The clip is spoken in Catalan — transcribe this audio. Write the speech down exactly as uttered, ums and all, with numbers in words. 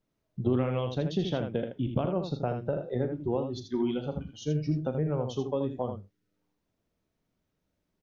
Durant els anys seixanta i part dels setanta era habitual distribuir les aplicacions juntament amb el seu codi font.